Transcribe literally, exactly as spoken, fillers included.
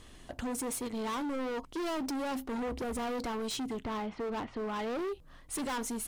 အထူးစစ်ဆေးနေတာလို့ K N D F ဗဟိုပြန်ကြားရေးတာဝန်ရှိသူတာရဲဆိုကဆိုပါတယ်စစ်ကောင်စီစ